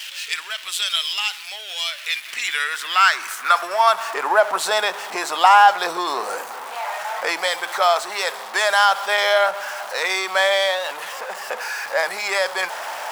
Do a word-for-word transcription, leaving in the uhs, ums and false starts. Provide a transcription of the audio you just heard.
It represented a lot more in Peter's life. Number one, it represented his livelihood. Amen. Because he had been out there, amen, and he had been